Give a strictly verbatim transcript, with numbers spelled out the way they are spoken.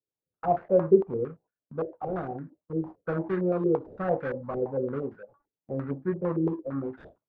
After decay, the ant is continually excited by the laser and repeatedly emits